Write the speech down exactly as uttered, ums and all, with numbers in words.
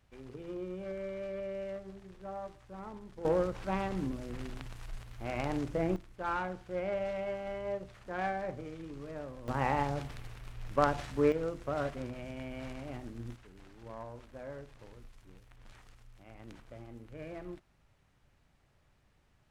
He is of some poor family and thinks our sister he will have, but we'll put in to all their courtship and send him